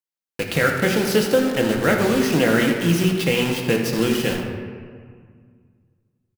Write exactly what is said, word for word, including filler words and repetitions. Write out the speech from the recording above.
the Care Cushion system, and the revolutionary Easy Change Fit solution.